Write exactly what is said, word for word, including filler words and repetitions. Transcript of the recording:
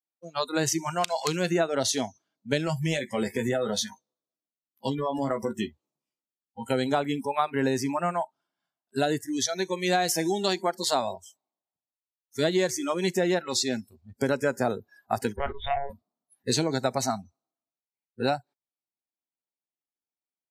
Nosotros le decimos, no, no, hoy no es día de adoración. Ven los miércoles que es día de adoración. Hoy no vamos a orar por ti. O que venga alguien con hambre y le decimos, no, no, la distribución de comida es segundos y cuartos sábados. Fui ayer, si no viniste ayer, lo siento. Espérate hasta el, hasta el cuarto sábado. Eso es lo que está pasando, ¿verdad?